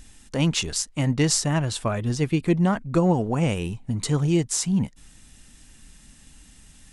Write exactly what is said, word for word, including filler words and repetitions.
anxious and dissatisfied as if he could not go away until he had seen it.